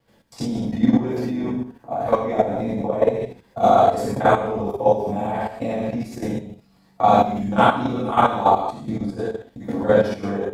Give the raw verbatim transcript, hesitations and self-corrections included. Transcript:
team view with you, uh, help you out in any way. Uh, it's compatible with both Mac and P C. Uh, you do not need an iLock to use it. You can register it